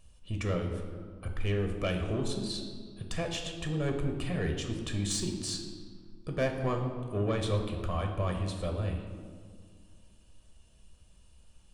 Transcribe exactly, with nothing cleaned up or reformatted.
He drove a pair of bay horses attached to an open carriage with two seats, the back one always occupied by his valet.